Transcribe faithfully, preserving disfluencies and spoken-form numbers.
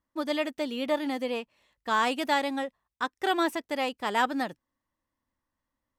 മുതലെടുത്ത ലീഡറിനെതിരെ കായികതാരങ്ങൾ അക്രമാസക്തരായി കലാപം നടത്തി.